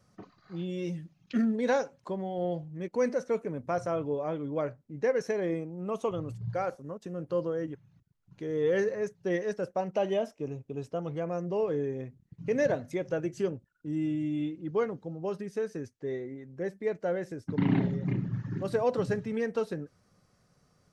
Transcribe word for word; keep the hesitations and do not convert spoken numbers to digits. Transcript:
Y mira, como me cuentas, creo que me pasa algo, algo igual. Y debe ser eh, no solo en nuestro caso, ¿no? Sino en todo ello. Que es- este, estas pantallas que, le- que le estamos llamando eh, generan cierta adicción. Y, y bueno, como vos dices, este, despierta a veces como que, no sé, otros sentimientos en,